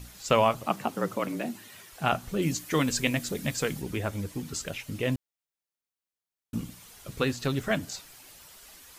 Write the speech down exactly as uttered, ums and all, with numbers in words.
So I've, I've cut the recording there. Uh, please join us again next week. Next week we'll be having a full discussion again. Please tell your friends.